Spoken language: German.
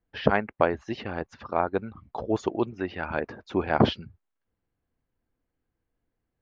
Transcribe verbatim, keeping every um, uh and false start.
scheint bei Sicherheitsfragen große Unsicherheit zu herrschen.